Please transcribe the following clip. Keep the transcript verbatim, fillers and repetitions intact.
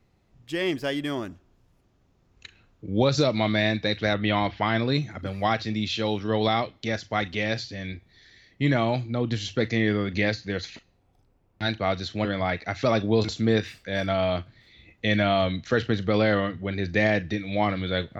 James, how you doing? What's up, my man? Thanks for having me on finally. I've been watching these shows roll out guest by guest, and, you know, no disrespect to any of the guests. There's fine, but I was just wondering, like, I felt like Will Smith and uh in um Fresh Prince of Bel-Air when his dad didn't want him. He was like,